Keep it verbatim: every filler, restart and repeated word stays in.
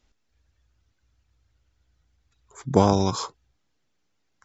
в баллах